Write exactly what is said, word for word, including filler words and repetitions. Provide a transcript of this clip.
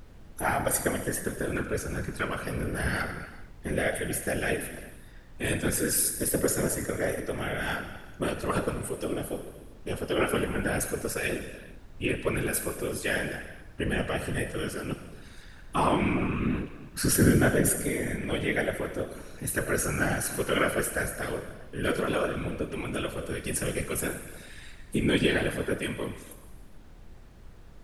Ah, básicamente se trata de una persona que trabaja en una en la revista Life. Entonces, esta persona se encarga de tomar, a- bueno, trabaja con un fotógrafo. Y el fotógrafo le manda las fotos a él y él pone las fotos ya en la primera página y todo eso, ¿no? Um, sucede una vez que no llega la foto. Esta persona, su fotógrafo está hasta el otro lado del mundo tomando la foto de quién sabe qué cosa y no llega la foto a tiempo.